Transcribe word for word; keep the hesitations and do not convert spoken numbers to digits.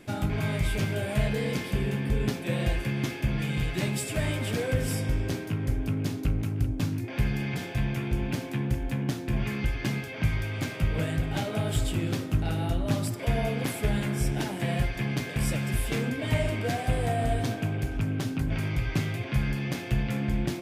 How much of a headache you could get meeting strangers. When I lost you, I lost all the friends I had, except a few maybe.